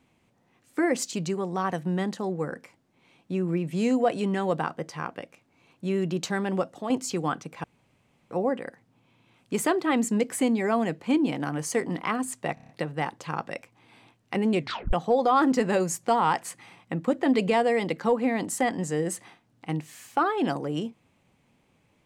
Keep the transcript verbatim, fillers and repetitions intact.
First, you do a lot of mental work. You review what you know about the topic. You determine what points you want to cover in order. You sometimes mix in your own opinion on a certain aspect of that topic, and then you hold on to those thoughts and put them together into coherent sentences, and finally,